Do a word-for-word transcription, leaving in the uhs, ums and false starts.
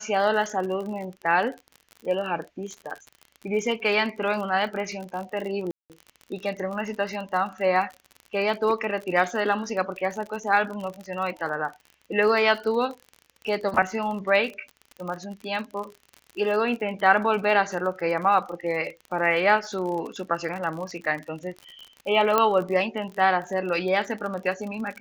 la salud mental de los artistas. Y dice que ella entró en una depresión tan terrible y que entró en una situación tan fea que ella tuvo que retirarse de la música porque ella sacó ese álbum, no funcionó y tal, tal. Y luego ella tuvo que tomarse un break, tomarse un tiempo y luego intentar volver a hacer lo que ella amaba, porque para ella su, su pasión es la música. Entonces ella luego volvió a intentar hacerlo y ella se prometió a sí misma que